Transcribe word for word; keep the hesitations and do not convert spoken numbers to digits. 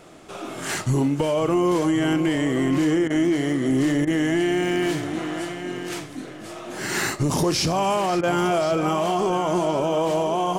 baro ينيلي خوشحال الان